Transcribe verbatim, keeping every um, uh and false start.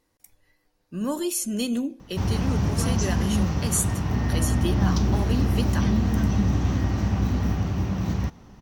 Maurice Nénou est élu au conseil de la région Est, présidé par Henri Wetta.